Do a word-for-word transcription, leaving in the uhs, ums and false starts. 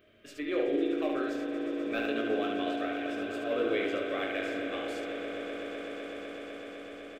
This video only covers method number one, mouse broadcasting. There's other ways of broadcasting the mouse.